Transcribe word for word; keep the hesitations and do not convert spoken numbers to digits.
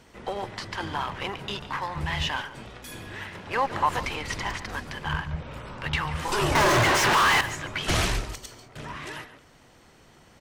ought to love in equal measure. Your poverty is testament to that, but your voice inspires the people.